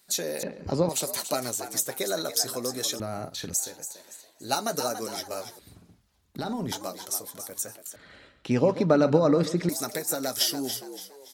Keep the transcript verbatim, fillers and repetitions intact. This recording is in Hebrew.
עזוב עכשיו את הפן הזה, תסתכל על הפסיכולוגיה של הסרט. למה דרגו נשבר? למה הוא נשבר בסוף בקצה? כי רוקי בלבוע לא הפסיק להתנפץ עליו שוב